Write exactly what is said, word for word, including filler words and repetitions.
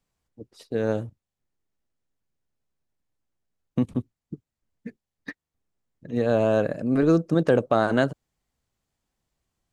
अच्छा। यार मेरे को तो तुम्हें तड़पाना